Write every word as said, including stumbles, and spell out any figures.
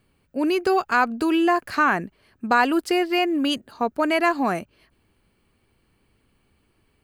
ᱩᱱᱤ ᱫᱚ ᱟᱵᱽᱫᱩᱞᱞᱟᱦ ᱠᱷᱟᱱ ᱵᱟᱞᱩᱪᱮᱨ ᱨᱮᱱ ᱢᱤᱫ ᱦᱚᱯᱚᱱᱮᱨᱟ ᱦᱚᱸᱭ